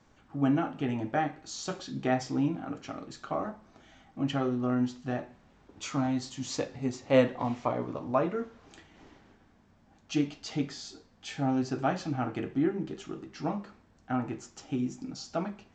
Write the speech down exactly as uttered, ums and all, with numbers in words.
when not getting it back, sucks gasoline out of Charlie's car. When Charlie learns that, tries to set his head on fire with a lighter. Jake takes Charlie's advice on how to get a beer and gets really drunk. Alan gets tased in the stomach.